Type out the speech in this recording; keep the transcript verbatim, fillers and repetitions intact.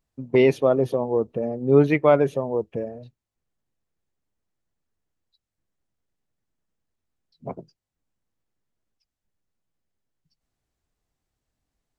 Base वाले song होते हैं, म्यूजिक वाले सॉन्ग होते हैं।